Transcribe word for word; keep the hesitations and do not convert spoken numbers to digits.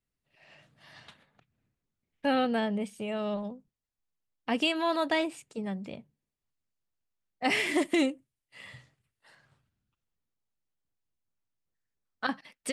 そうなんですよ。揚げ物大好きなんで。あ、